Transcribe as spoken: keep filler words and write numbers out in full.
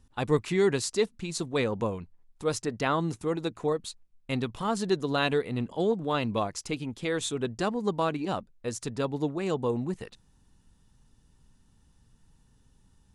I procured a stiff piece of whalebone, thrust it down the throat of the corpse, and deposited the latter in an old wine box, taking care so to double the body up as to double the whalebone with it.